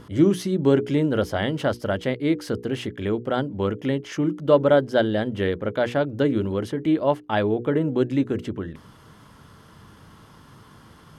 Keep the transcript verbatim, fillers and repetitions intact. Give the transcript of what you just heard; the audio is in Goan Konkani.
यू.सी. बर्कलींत रसायनशास्त्राचें एक सत्र शिकले उपरांत बर्कलेंत शुल्क दोबराद जाल्ल्यान जयप्रकाशाक द युनिव्हर्सिटी ऑफ आयओवाकडेन बदली करची पडली.